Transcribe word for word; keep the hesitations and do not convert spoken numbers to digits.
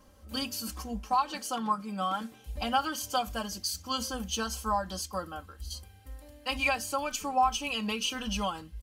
leaks with cool projects I'm working on, and other stuff that is exclusive just for our Discord members. Thank you guys so much for watching, and make sure to join.